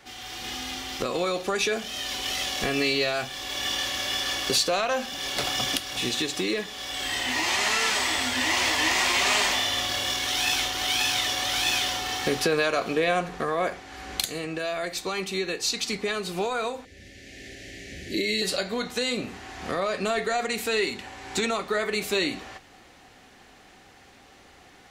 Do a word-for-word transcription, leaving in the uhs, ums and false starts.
the oil pressure and the uh, the starter, which is just here. You turn that up and down, alright, and uh, I explained to you that sixty pounds of oil is a good thing, alright, no gravity feed, do not gravity feed.